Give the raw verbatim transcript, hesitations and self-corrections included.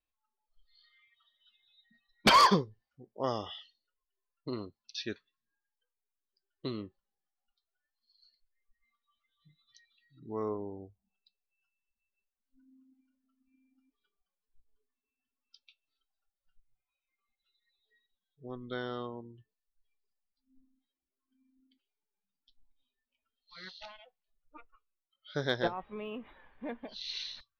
Ah. Hmm. Excuse. Hmm. Whoa. One down. Get off me.